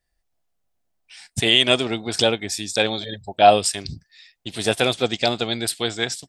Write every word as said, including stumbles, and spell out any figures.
Sí, no te preocupes, claro que sí, estaremos bien enfocados en, y pues ya estaremos platicando también después de esto